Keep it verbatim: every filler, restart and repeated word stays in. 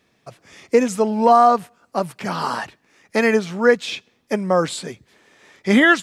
It is the love of God, and it is rich in mercy. And here's